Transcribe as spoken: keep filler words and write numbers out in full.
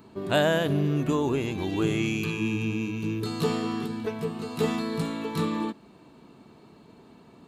and going away.